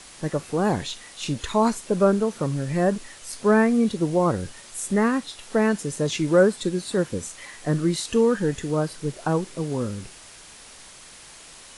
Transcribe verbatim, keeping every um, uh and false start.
Like a flash, she tossed the bundle from her head, sprang into the water, snatched Frances as she rose to the surface, and restored her to us without a word.